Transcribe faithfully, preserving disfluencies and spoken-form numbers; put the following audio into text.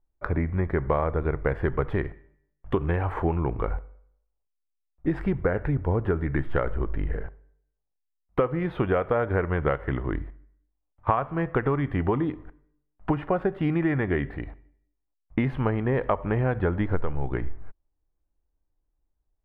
खरीदने के बाद अगर पैसे बचे तो नया फोन लूंगा। इसकी बैटरी बहुत जल्दी डिस्चार्ज होती है। तभी सुजाता घर में दाखिल हुई। हाथ में कटोरी थी। बोली, पुष्पा से चीनी लेने गई थी, इस महीने अपने यहां जल्दी खत्म हो गई।